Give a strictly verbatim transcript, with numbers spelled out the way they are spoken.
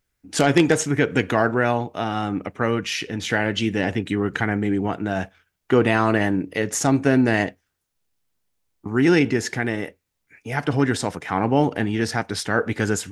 So I think that's the the guardrail um, approach and strategy that I think you were kind of maybe wanting to go down, and it's something that really just kind of, you have to hold yourself accountable, and you just have to start, because it's